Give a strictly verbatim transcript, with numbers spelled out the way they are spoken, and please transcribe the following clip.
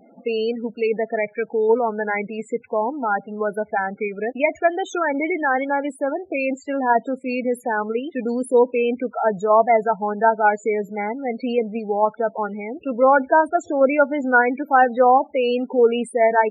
Payne, who played the character Cole on the nineties sitcom Martin, was a fan favorite. Yet when the show ended in nineteen ninety-seven, Payne still had to feed his family. To do so, Payne took a job as a Honda car salesman when T M Z walked up on him. To broadcast the story of his nine to five job, Payne Coley said, "I